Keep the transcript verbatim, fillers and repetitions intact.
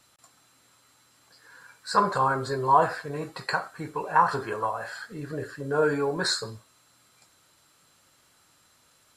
Sometimes in life you need to cut people out of your life, even if you know you'll miss them.